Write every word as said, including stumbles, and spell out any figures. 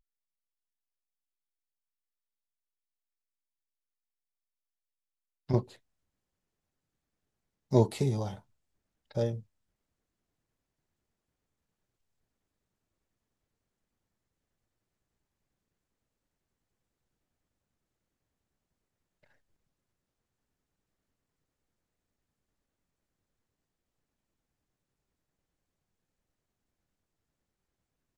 Ok, ok, ouais. Ouais.